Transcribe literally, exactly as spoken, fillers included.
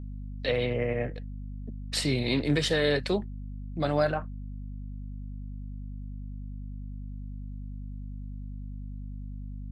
E, sì, in- invece tu, Manuela?